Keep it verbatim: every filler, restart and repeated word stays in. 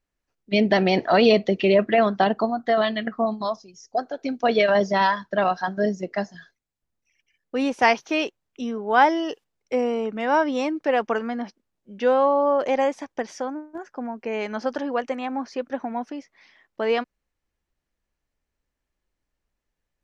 Bien, también. Oye, te quería preguntar cómo te va en el home office. ¿Cuánto tiempo llevas ya trabajando desde casa? Oye, ¿sabes qué? Igual eh, me va bien, pero por lo menos yo era de esas personas como que nosotros igual teníamos siempre home office, podíamos